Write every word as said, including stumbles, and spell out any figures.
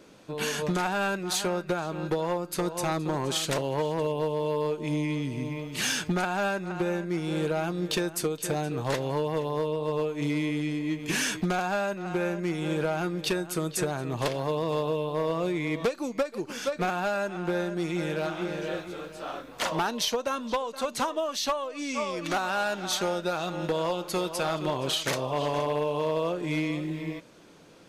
من شدم با تو تماشایی، من بمیرم که تو تنهایی، من بمیرم که تو تنهایی. بگو بگو من بمیرم، من شدم با تو تماشایی، من شدم با تو تماشایی.